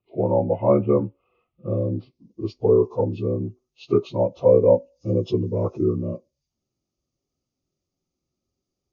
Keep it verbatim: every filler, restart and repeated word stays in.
going on behind him, and this player comes in, stick's not tied up, and it's in the back of your net.